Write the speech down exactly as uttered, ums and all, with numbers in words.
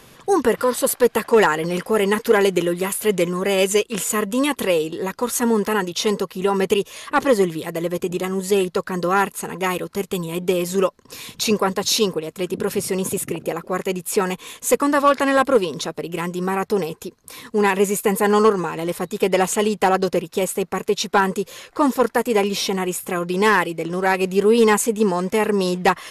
Un percorso spettacolare nel cuore naturale dell'Ogliastra e del Nuorese, il Sardinia Trail, la corsa montana di cento chilometri, ha preso il via dalle vette di Lanusei, toccando Arzana, Gairo, Tertenia e Desulo. cinquantacinque gli atleti professionisti iscritti alla quarta edizione, seconda volta nella provincia per i grandi maratoneti. Una resistenza non normale alle fatiche della salita, la dote richiesta ai partecipanti, confortati dagli scenari straordinari del nuraghe di Ruinas e di Monte Armida,